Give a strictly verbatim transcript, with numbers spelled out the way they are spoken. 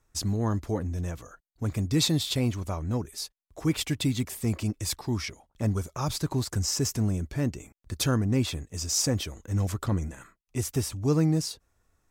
is more important than ever. When conditions change without notice, quick strategic thinking is crucial, and with obstacles consistently impending, determination is essential in overcoming them. It's this willingness